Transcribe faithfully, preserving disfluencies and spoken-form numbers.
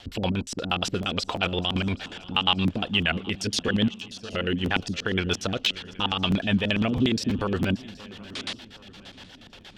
performance, uh, so that was quite alarming. Um, but, you know, it's a scrimmage, so you have to treat it as such. Um, and then an obvious improvement.